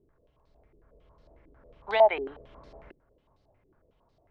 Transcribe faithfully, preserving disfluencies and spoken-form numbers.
Ready.